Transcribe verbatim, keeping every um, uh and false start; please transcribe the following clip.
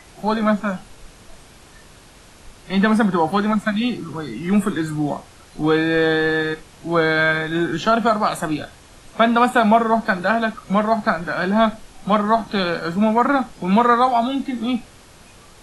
فاضي مثلا، انت مثلا بتبقى فاضي مثلا ايه يوم في الاسبوع، و والشهر فيه اربع اسابيع، فانت مثلا مره رحت عند اهلك، مره رحت عند اهلها، مره رحت عزومه بره، والمره الرابعه ممكن ايه